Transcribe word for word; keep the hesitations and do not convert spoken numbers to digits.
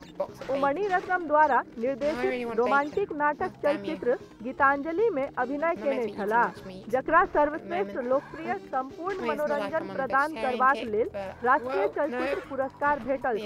मणि रत्नम द्वारा निर्देशित रोमांटिक नाटक चलचित्र गीतांजलि में अभिनय केने छला, जकरा सर्वश्रेष्ठ लोकप्रिय संपूर्ण मनोरंजन प्रदान करबाक लेल राष्ट्रीय चलचित्र पुरस्कार भेटल।